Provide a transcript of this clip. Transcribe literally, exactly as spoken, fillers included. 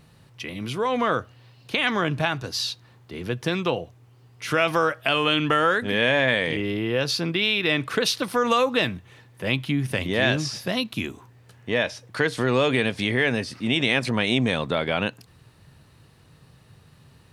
James Romer, Cameron Pampas, David Tyndall, Trevor Ellenberg. Yay. Yes, indeed. And Christopher Logan. Thank you, thank yes. you, thank you. Yes. Christopher Logan, if you're hearing this, you need to answer my email, doggone it.